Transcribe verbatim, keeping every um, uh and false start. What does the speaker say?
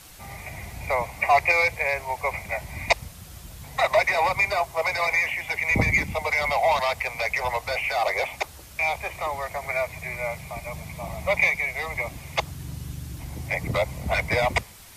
So I'll do it, and we'll go from there. All right, bud. Yeah, let me know. Let me know any issues. If you need me to get somebody on the horn, I can uh, give them a best shot, I guess. Yeah, if this don't work, I'm going to have to do that. Find out what's going on. Okay, good. Here we go. Thanks, bud. All right, yeah.